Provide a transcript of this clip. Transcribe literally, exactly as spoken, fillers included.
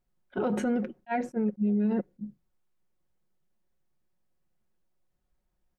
Atanıp gidersin diye mi?